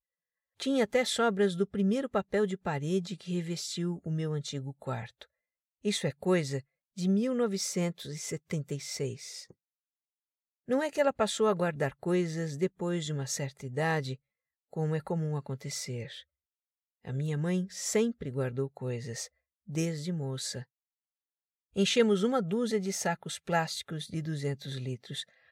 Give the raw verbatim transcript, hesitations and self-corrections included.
Tinha até sobras do primeiro papel de parede que revestiu o meu antigo quarto. Isso é coisa de mil novecentos e setenta e seis. Não é que ela passou a guardar coisas depois de uma certa idade, como é comum acontecer. A minha mãe sempre guardou coisas, desde moça. Enchemos uma dúzia de sacos plásticos de duzentos litros,